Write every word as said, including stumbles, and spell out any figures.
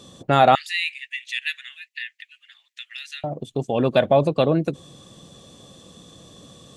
अपना आराम से एक दिनचर्या बनाओ, एक टाइम टेबल बनाओ तगड़ा सा, उसको फॉलो कर पाओ तो करो, नहीं तो